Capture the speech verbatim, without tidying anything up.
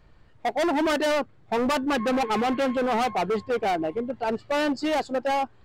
সকলো সময়তে সংবাদ মাধ্যমক আমন্ত্ৰণ জনোৱা হয় পাব্লিচিটিৰ কাৰণে, কিন্তু ট্ৰান্সপাৰেন্সি আচলতে